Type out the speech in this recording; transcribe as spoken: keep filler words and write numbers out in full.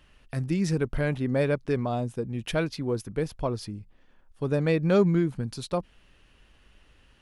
and these had apparently made up their minds that neutrality was the best policy, for they made no movement to stop